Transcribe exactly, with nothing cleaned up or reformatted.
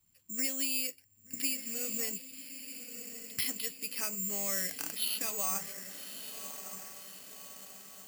really, these movements have just become more uh, show-off